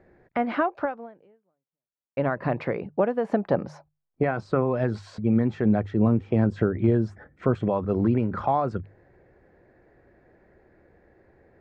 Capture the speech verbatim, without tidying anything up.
And how prevalent is lung cancer in our country? What are the symptoms? Yeah, so as you mentioned, actually lung cancer is, first of all, the leading cause of